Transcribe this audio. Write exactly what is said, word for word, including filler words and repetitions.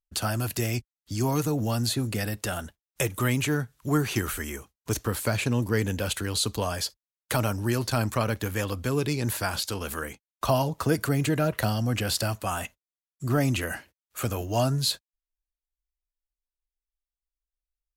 time of day, you're the ones who get it done. At Grainger, we're here for you with professional-grade industrial supplies. Count on real-time product availability and fast delivery. Call, click Grainger dot com or just stop by. Grainger, for the ones